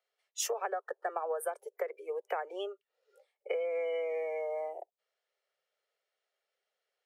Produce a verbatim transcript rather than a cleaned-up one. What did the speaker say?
شو علاقتنا مع وزارة التربية والتعليم؟